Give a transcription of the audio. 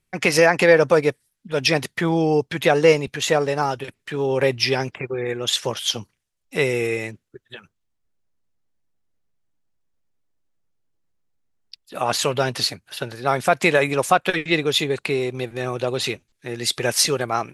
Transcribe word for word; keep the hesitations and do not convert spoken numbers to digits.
Anche se è anche vero poi che la gente più, più ti alleni, più sei allenato e più reggi anche quello sforzo. E, assolutamente sì, assolutamente. No, infatti la- l'ho fatto ieri così perché mi è venuta così eh, l'ispirazione, ma